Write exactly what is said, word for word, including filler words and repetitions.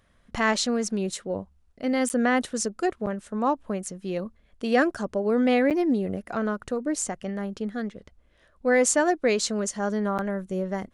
Passion was mutual, and as the match was a good one from all points of view, the young couple were married in Munich on October second, nineteen hundred, where a celebration was held in honor of the event.